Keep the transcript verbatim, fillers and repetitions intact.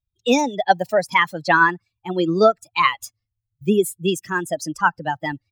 end of the first half of John and we looked at these these concepts and talked about them,